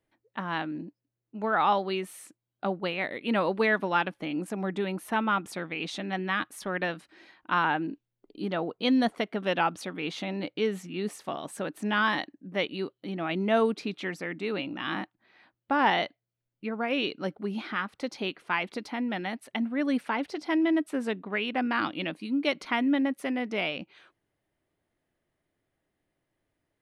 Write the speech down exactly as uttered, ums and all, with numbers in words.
um, we're always aware, you know, aware of a lot of things, and we're doing some observation, and that sort of, um, you know, in the thick of it observation is useful. So it's not that you, you know, I know teachers are doing that, but you're right. Like, we have to take five to ten minutes, and really five to ten minutes is a great amount. You know, if you can get ten minutes in a day,